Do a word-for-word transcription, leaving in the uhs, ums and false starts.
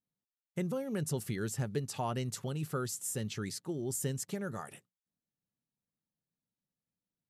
Environmental fears have been taught in twenty-first century schools since kindergarten.